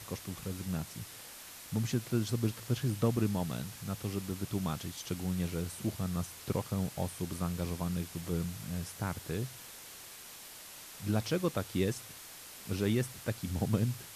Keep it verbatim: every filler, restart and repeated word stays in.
kosztów rezygnacji. Bo myślę sobie, że to też jest dobry moment na to, żeby wytłumaczyć, szczególnie, że słucha nas trochę osób zaangażowanych w starty, dlaczego tak jest, że jest taki moment,